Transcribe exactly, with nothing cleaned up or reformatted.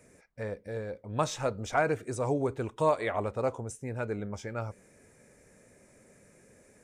مشهد مش عارف إذا هو تلقائي على تراكم السنين هذا اللي مشيناها